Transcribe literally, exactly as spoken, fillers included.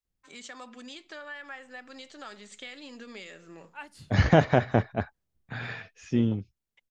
E chama bonito, né? Mas não é bonito, não. Diz que é lindo mesmo. Sim.